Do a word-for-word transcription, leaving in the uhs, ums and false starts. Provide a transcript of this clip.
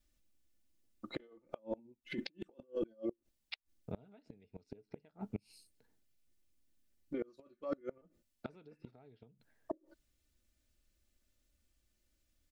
Okay, ähm, fiktiv oder real? Ah, weiß ich nicht, musst du jetzt gleich erraten. Ja, das war die Frage, ne? Achso, das ist die Frage schon.